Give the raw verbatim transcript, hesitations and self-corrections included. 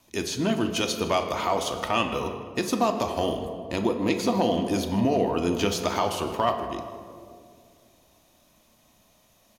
It's never just about the house or condo. It's about the home. And what makes a home is more than just the house or property.